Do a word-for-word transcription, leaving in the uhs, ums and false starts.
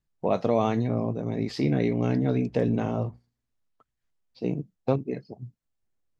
cuatro años de medicina y un año de internado. Sí, son diez años.